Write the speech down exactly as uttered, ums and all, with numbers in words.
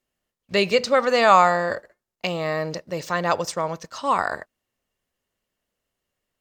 They get to wherever they are, and they find out what's wrong with the car.